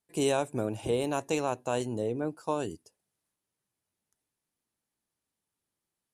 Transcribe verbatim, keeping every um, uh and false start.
Gaeaf mewn hen adeiladau neu mewn coed.